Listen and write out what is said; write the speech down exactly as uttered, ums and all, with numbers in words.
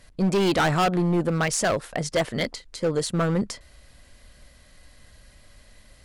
Indeed, I hardly knew them myself as definite till this moment.